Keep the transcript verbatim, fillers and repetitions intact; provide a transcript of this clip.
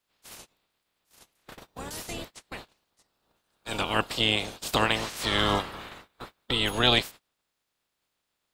And the R P starting to be really